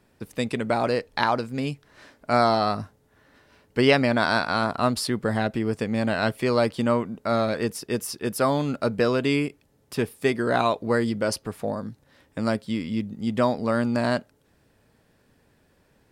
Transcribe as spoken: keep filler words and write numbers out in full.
of thinking about it out of me. Uh, but yeah, man, I, I, I'm super happy with it, man. I, I feel like, you know, uh, it's, it's, its own ability to figure out where you best perform. And like you, you, you don't learn that